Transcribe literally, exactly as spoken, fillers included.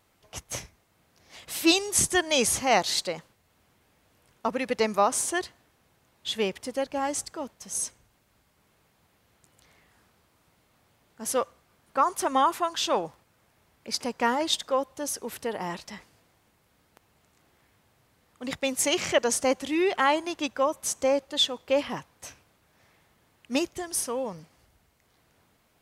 Finsternis herrschte. Aber über dem Wasser schwebte der Geist Gottes. Also ganz am Anfang schon ist der Geist Gottes auf der Erde. Und ich bin sicher, dass der dreieinige Gott dort schon gegeben hat. Mit dem Sohn.